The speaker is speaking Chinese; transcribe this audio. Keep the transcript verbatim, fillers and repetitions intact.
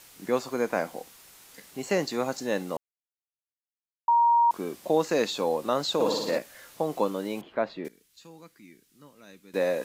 秒速で逮捕。にせんじゅうはちねんの厚生省南昌市で香港の人気歌手張学友のライブで